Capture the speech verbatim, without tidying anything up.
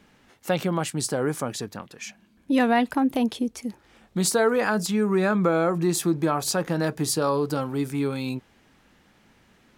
Thank you much, Mister Ari, for accepting invitation. You're welcome. Thank you too. Mister Ari, as you remember, this would be our second episode on reviewing